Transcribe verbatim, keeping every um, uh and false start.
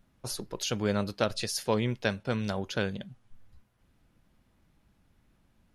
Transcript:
Czasu potrzebuję na dotarcie swoim tempem na uczelnię.